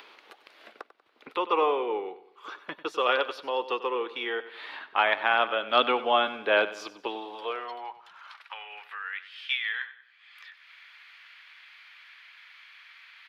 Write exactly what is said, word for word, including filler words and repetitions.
Totoro! So I have a small Totoro here. I have another one that's blue over here.